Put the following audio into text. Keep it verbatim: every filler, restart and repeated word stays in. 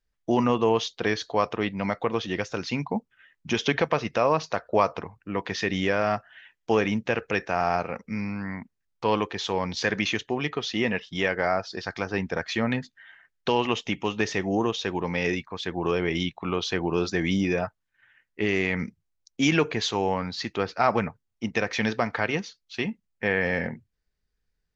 uno, dos, tres, cuatro y no me acuerdo si llega hasta el cinco. Yo estoy capacitado hasta cuatro, lo que sería poder interpretar mm, todo lo que son servicios públicos, sí, energía, gas, esa clase de interacciones, todos los tipos de seguros, seguro médico, seguro de vehículos, seguros de vida, eh, y lo que son situaciones, ah, bueno, interacciones bancarias, ¿sí? Eh,